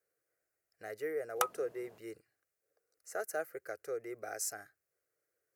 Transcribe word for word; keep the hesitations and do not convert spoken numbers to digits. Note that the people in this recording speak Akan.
Nigeria na wɔtɔɔ do ebien. South Africa tɔɔ do ebaasa.